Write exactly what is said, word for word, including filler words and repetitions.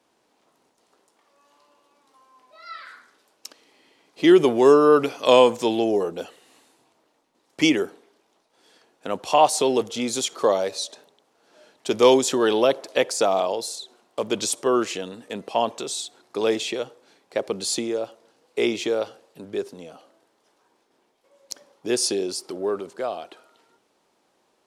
Hear the word of the Lord. Peter, an apostle of Jesus Christ, to those who are elect exiles of the dispersion in Pontus, Galatia, Cappadocia, Asia, and Bithynia. This is the word of God.